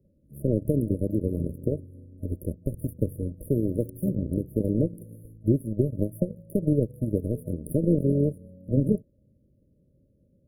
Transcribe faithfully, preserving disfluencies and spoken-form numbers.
sur l'antenne de Radio Vaillant-Marquette, avec la participation très active, naturellement, de Gilbert Vincent Cabouati. J'adresse un grand bonjour. Bonjour.